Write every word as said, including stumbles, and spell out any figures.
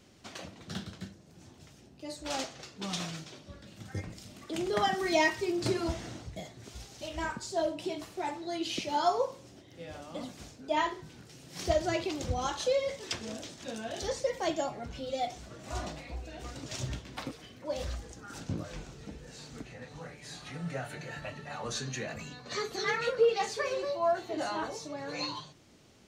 Guess what? What? Even though I'm reacting to a not so kid friendly show, yeah. Dad says I can watch it. That's good. Just if I don't repeat it. Oh, okay. Wait. Jim Gaffigan and Allison Janney. Can I repeat? That's right before if it's not swearing.